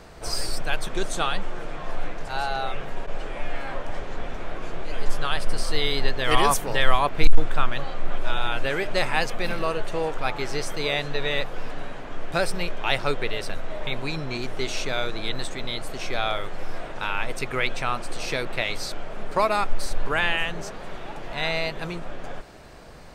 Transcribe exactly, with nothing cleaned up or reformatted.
That's a good sign. Um, it's nice to see that there it are there are people coming. Uh, there there has been a lot of talk. Like, is this the end of it? Personally, I hope it isn't. I mean, we need this show. The industry needs the show. Uh, it's a great chance to showcase products, brands, and I mean,